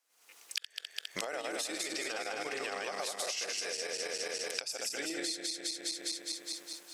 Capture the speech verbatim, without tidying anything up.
Vairāk jūs izmitināt numuriņā jāuzpašai. Tas ir brīvs.